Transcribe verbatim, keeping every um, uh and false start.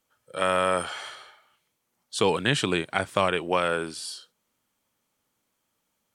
Uh, so initially, I thought it was